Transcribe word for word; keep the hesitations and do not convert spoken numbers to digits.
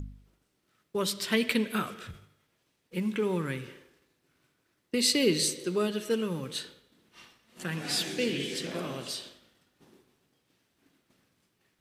was taken up in glory. This is the word of the Lord. Thanks be to God.